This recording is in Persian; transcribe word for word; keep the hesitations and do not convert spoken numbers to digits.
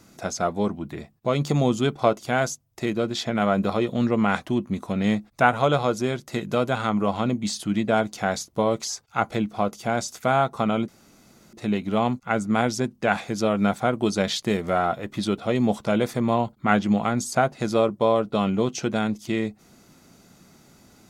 تصور بوده. با اینکه موضوع پادکست تعداد شنونده های اون رو محدود میکنه، در حال حاضر تعداد همراهان بیستوری در کست باکس، اپل پادکست و کانال تلگرام از مرز ده هزار نفر گذشته و اپیزودهای مختلف ما مجموعاً صد هزار بار دانلود شدند که